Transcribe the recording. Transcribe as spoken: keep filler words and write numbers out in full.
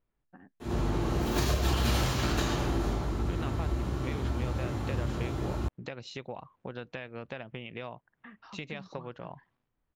就哪怕你没有什么要带，带点水果，你带个西瓜或者带个带两杯饮料，今天喝不着，